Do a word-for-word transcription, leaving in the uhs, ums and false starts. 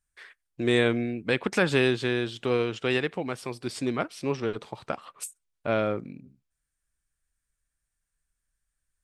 Mais euh, bah écoute, là, j'ai, j'ai, je dois, je dois y aller pour ma séance de cinéma, sinon je vais être en retard. Euh,